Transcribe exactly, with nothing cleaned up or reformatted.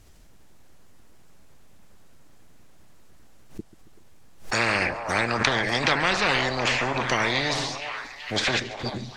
É, aí não tem, ainda mais aí no sul do país, vocês